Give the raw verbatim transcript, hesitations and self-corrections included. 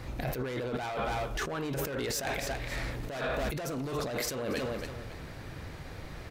at the rate of about, about twenty to thirty a second, but, but it doesn't look like still image.